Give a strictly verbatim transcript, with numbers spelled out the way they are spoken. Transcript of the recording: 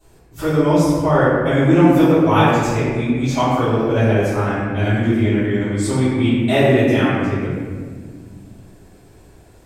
For the most part, I mean, we don't film it live to tape. We, we talk for a little bit ahead of time, and then we do the interview, and we, so we, we edit it down and take